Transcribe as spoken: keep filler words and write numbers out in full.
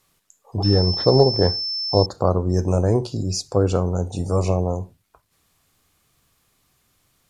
Wiem, co mówię — odparł jednoręki i spojrzał na dziwożonę.